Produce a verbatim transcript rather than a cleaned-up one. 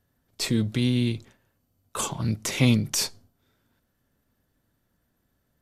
to be content.